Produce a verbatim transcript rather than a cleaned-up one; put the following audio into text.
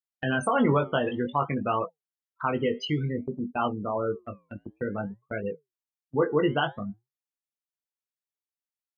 And I saw on your website that you're talking about how to get two hundred fifty thousand dollars of unsecured lines of credit. Where, where is that from?